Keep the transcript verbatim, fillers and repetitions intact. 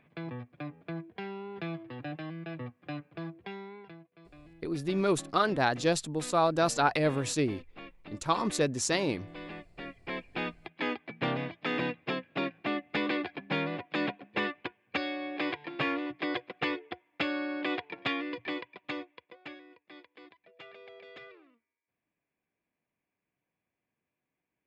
It was the most undigestible sawdust I ever see, and Tom said the same.